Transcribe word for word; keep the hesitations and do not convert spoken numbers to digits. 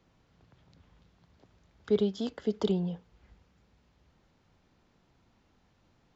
перейди к витрине